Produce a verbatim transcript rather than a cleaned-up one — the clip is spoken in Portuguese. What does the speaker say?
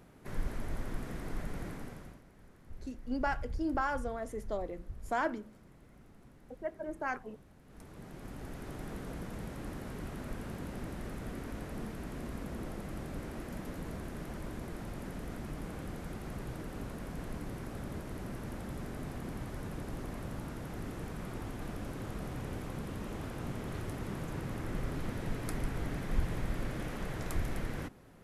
que, emba que embasam essa história, sabe? Você prestar atenção.